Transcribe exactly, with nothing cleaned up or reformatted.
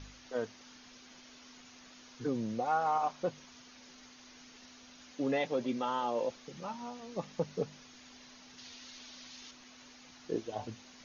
Evet. Mao. Un eco di Mao. Mao. Esatto.